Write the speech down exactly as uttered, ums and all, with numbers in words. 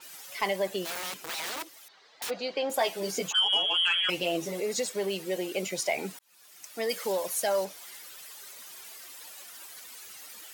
kind of like a unique way. I would do things like lucid dreaming games, and it was just really, really interesting. Really cool. So